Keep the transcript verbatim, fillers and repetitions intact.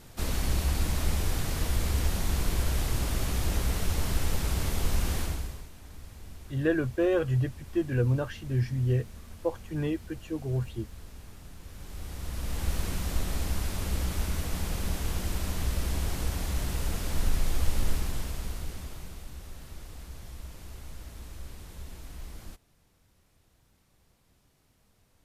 Il est le père du député de la Monarchie de Juillet, Fortuné Petiot-Groffier.